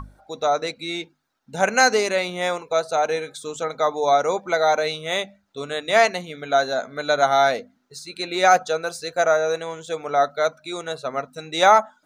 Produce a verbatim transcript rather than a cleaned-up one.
बता दें कि धरना दे रही हैं, उनका शारीरिक शोषण का वो आरोप लगा रही हैं, तो उन्हें न्याय नहीं मिला जा मिल रहा है। इसी के लिए आज चंद्रशेखर आजाद ने उनसे मुलाकात की, उन्हें समर्थन दिया